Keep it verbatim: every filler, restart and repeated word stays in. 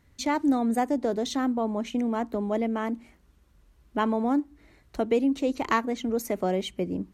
شب نامزد داداشم با ماشین اومد دنبال من و مامان تا بریم کیک عقدشون رو سفارش بدیم.